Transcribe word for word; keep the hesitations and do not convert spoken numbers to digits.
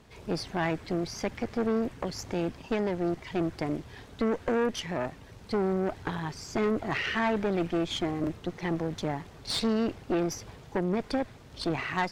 is write to Secretary of State Hillary Clinton to urge her to uh, send a high delegation to Cambodia. She is committed. She has